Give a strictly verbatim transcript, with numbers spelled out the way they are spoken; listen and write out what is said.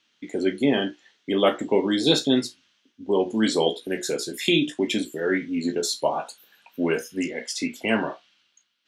because again, electrical resistance will result in excessive heat, which is very easy to spot with the X T camera.